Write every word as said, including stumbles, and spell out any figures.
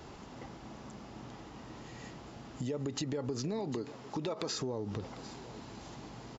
Я бы тебя бы знал бы, куда послал бы.